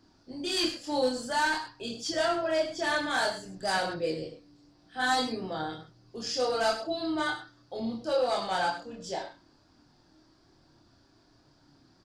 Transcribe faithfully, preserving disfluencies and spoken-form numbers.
ndifuza ikirahure cy'amazi bwa mbere hanyuma ushobora kumpa umutobe wa marakuja.